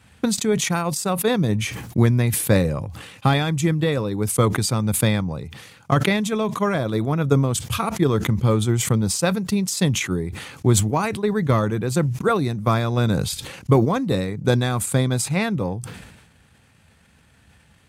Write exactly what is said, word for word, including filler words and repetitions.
happens to a child's self-image when they fail? Hi, I'm Jim Daly with Focus on the Family. Arcangelo Corelli, one of the most popular composers from the seventeenth century, was widely regarded as a brilliant violinist. But one day, the now famous Handel